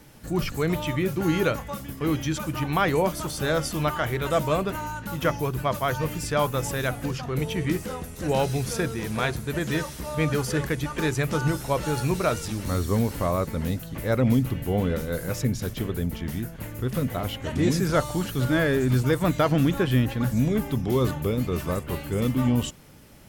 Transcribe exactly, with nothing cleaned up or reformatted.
Acústico M T V do Ira foi o disco de maior sucesso na carreira da banda e, de acordo com a página oficial da série Acústico M T V, o álbum C D mais o D V D vendeu cerca de trezentas mil cópias no Brasil. Mas vamos falar também que era muito bom, essa iniciativa da M T V foi fantástica. Muito... Esses acústicos, né, eles levantavam muita gente, né? Muito boas bandas lá tocando e uns